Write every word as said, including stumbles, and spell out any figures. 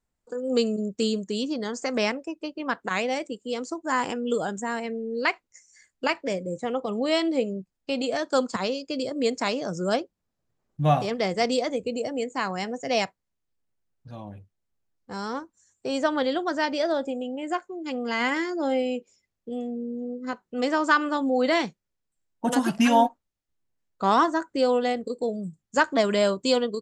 Ừm, mình tìm tí thì nó sẽ bén cái cái cái mặt đáy đấy, thì khi em xúc ra em lựa làm sao em lách lách để để cho nó còn nguyên hình cái đĩa cơm cháy, cái đĩa miến cháy ở dưới. Thì Vâng, em để ra đĩa thì cái đĩa miến xào của em nó sẽ đẹp. rồi. Đó. Thì xong rồi đến lúc mà ra đĩa rồi thì mình mới rắc hành lá rồi ừm, hạt mấy rau răm, rau mùi đấy. Có Mà cho hạt thích tiêu ăn không? có rắc tiêu lên cuối cùng, rắc đều đều tiêu lên cuối